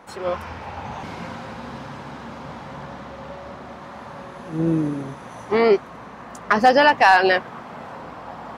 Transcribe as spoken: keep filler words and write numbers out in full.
Спасибо. Mm. Mm. Assaggia la carne.